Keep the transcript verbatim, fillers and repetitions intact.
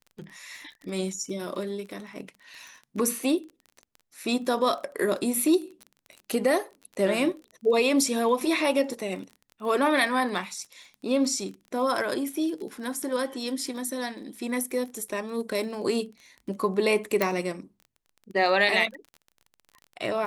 ماشي، هقول لك على حاجة. بصي، في طبق رئيسي كده، مم. تمام. هو يمشي، هو في حاجة بتتعمل، هو نوع من انواع المحشي. يمشي طبق رئيسي، وفي نفس الوقت يمشي مثلا في ناس كده بتستعمله كأنه ايه، مقبلات كده على جنب. ده ورق العنب. ايوه.